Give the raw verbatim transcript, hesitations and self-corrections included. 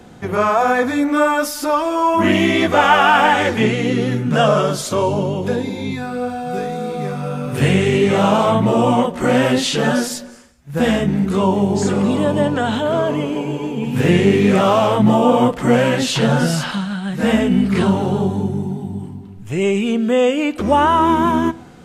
Reviving the soul, reviving the soul. They are, they are, they are more precious than gold. Sweeter than the honey. They are more precious than gold. They make wine.